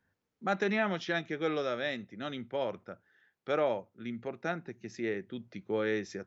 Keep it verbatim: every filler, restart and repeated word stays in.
Ma teniamoci anche quello da venti, non importa, però l'importante è che si è tutti coesi